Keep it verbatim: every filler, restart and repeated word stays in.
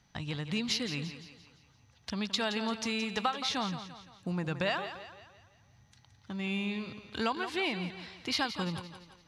הילדים שלי תמיד שואלים אותי, דבר ראשון, הוא מדבר? אני לא מבין. תשאל קודם.